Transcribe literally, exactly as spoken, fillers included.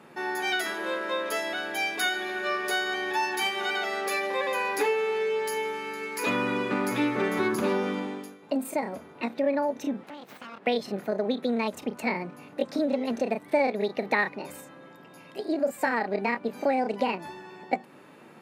And so, after an all too brief celebration for the Weeping Knight's return, the kingdom entered a third week of darkness. The evil Sard would not be foiled again,